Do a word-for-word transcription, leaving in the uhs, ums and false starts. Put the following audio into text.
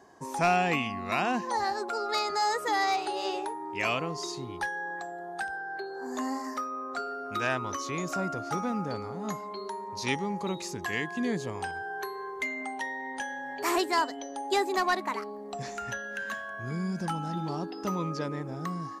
さいは？あ、ごめんなさい。よろしい。でも小さいと不便だよな。自分からキスできねえじゃん。大丈夫、よじ登るから。ムードも何もあったもんじゃねえな。